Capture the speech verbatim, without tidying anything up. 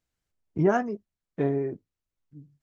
Yani, eee